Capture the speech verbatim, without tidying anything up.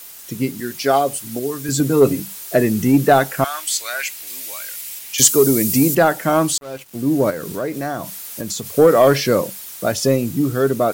to get your jobs more visibility at Indeed.com slash Blue Wire. Just go to Indeed.com slash Blue Wire right now and support our show by saying you heard about